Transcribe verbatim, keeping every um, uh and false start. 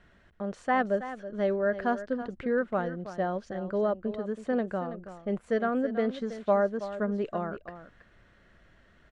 On Sabbath they were accustomed to purify themselves and go up into the synagogues, and sit on the benches farthest from the ark.